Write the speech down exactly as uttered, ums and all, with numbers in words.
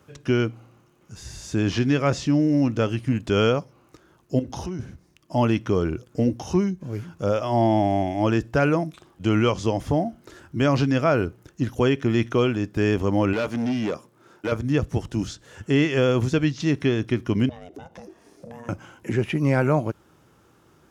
que ces générations d'agriculteurs ont cru en l'école, ont cru oui. euh, en, en les talents de leurs enfants, mais en général, ils croyaient que l'école était vraiment l'avenir, l'avenir pour tous. Et euh, vous habitiez que, quelle commune ? Je suis né à Langres.